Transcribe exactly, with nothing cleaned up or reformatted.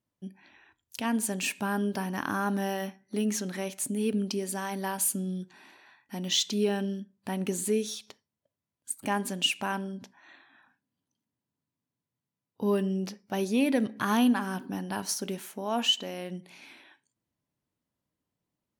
Ganz entspannt deine Arme links und rechts neben dir sein lassen, deine Stirn, dein Gesicht ist ganz entspannt. Und bei jedem Einatmen darfst du dir vorstellen,